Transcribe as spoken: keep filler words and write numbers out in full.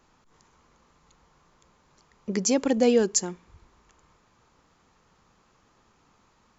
где продается